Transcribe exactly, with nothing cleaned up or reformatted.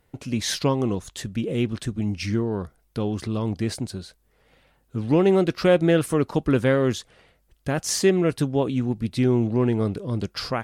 mentally strong enough to be able to endure those long distances. Running on the treadmill for a couple of hours, that's similar to what you would be doing running on the, on the track